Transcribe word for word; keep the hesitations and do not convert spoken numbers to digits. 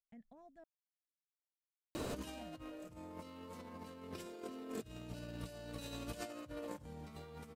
And although